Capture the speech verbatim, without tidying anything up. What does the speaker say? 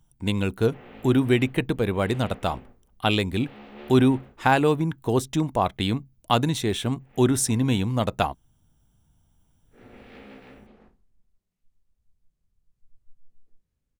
നിങ്ങൾക്ക് ഒരു വെടിക്കെട്ട് പരിപാടി നടത്താം, അല്ലെങ്കിൽ ഒരു ഹാലോവീൻ കോസ്റ്റ്യൂം പാർട്ടിയും അതിനുശേഷം ഒരു സിനിമയും നടത്താം.